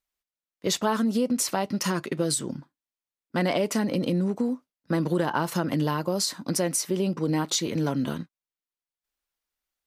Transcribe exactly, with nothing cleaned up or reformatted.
Wir sprachen jeden zweiten Tag über Zoom. Meine Eltern in Enugu, mein Bruder Afam in Lagos und sein Zwilling Bonachi in London.